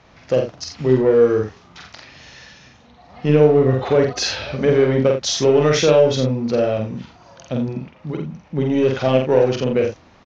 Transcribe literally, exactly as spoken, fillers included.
that we were, you know, we were quite maybe a wee bit slow on ourselves, and um, and we, we knew that Connacht were always going to be a